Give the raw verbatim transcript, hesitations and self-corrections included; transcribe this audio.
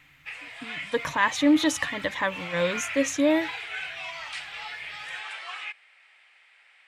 the classrooms just kind of have rows this year.